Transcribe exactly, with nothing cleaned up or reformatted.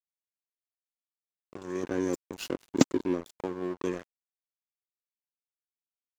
вероятно шахты без морского угля